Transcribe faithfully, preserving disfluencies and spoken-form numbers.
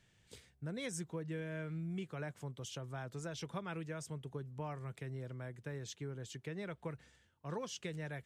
Na nézzük, hogy uh, mik a legfontosabb változások. Ha már ugye azt mondtuk, hogy barna kenyér meg teljes kiörésű kenyér, akkor a rostkenyerek